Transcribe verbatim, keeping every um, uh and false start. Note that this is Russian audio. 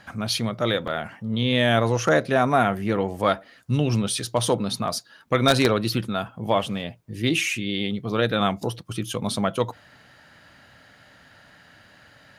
Нассима Талеба, не разрушает ли она веру в нужность и способность нас прогнозировать действительно важные вещи и не позволяет ли нам просто пустить все на самотек?